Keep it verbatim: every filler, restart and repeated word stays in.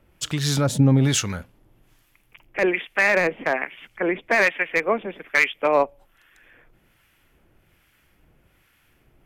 Κλήσεις να συνομιλήσουμε. Καλησπέρα σας. Καλησπέρα σας. Εγώ σας ευχαριστώ.